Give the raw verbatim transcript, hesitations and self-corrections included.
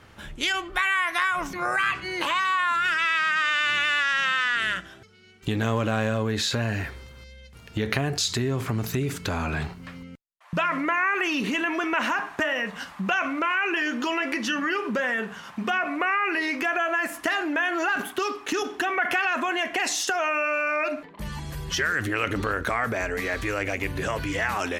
You better go rotten hell! You know what I always say? You can't steal from a thief, darling. Bob Marley, hit him with my hot pad. Bob Marley, gonna get you real bad. Bob Marley got a nice ten man lobster, cucumber, California question. Sure, if you're looking for a car battery, I feel like I could help you out.